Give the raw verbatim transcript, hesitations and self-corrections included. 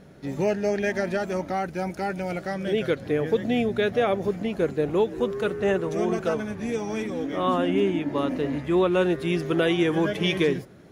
बहुत लोग लेकर जाते हो काटते, हम काटने वाला काम नहीं, नहीं करते हैं, खुद नहीं, वो कहते हैं आप खुद नहीं करते हैं, लोग खुद करते हैं तो वो उनका, हाँ यही बात है जी, जो अल्लाह ने चीज़ बनाई है वो ठीक है।